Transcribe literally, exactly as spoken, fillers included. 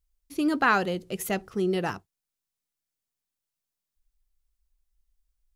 anything about it except clean it up.